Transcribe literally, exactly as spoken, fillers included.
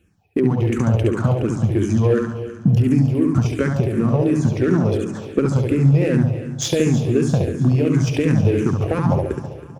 in what you're trying to accomplish, because you're giving your perspective, not only as a journalist, but as a gay man, saying, listen, we understand there's a problem.